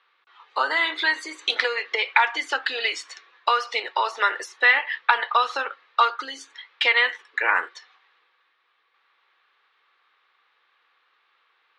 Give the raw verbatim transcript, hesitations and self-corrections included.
Other influences included the artist-occultist Austin Osman Spare and author-occultist Kenneth Grant.